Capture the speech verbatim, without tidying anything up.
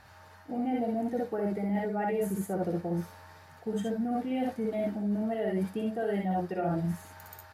Un elemento puede tener varios isótopos, cuyos núcleos tienen un número distinto de neutrones.